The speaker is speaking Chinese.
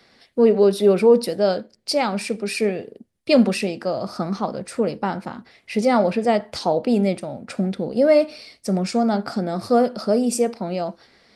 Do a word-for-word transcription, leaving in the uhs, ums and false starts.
我我有时候觉得这样是不是并不是一个很好的处理办法？实际上我是在逃避那种冲突，因为怎么说呢？可能和和一些朋友。